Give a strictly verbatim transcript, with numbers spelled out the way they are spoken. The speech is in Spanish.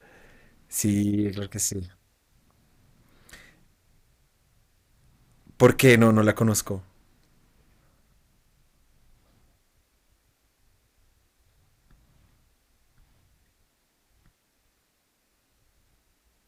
Sí, claro que sí. ¿Por qué? No, no la conozco.